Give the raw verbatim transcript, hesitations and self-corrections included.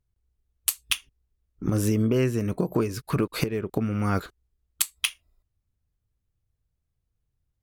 Muzimbeze nikwo kwezi kuri kuhereruka omu mwaka.